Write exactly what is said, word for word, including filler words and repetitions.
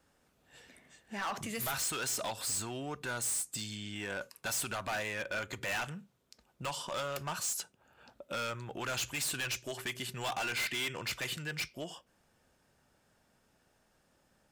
Ja, auch dieses... Machst du es auch so, dass die, dass du dabei äh, Gebärden noch äh, machst? Ähm, oder sprichst du den Spruch wirklich nur alle stehen und sprechen den Spruch?